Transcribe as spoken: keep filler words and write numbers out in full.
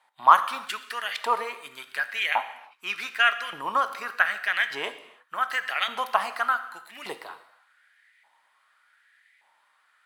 ᱢᱟᱨᱠᱤᱱ ᱡᱩᱠᱛᱚᱨᱟᱥᱴᱨᱚ ᱨᱮ ᱤᱧᱤᱡ ᱜᱟᱛᱮᱭᱟᱜ ᱤᱵᱷᱤ ᱠᱟᱨ ᱫᱚ ᱱᱩᱱᱟᱹᱜ ᱛᱷᱤᱨ ᱛᱟᱦᱮᱸ ᱠᱟᱱᱟ ᱡᱮ ᱱᱚᱣᱟᱛᱮ ᱫᱟᱬᱟᱱ ᱫᱚ ᱛᱟᱦᱮᱸ ᱠᱟᱱᱟ ᱠᱩᱠᱢᱩ ᱞᱮᱠᱟ।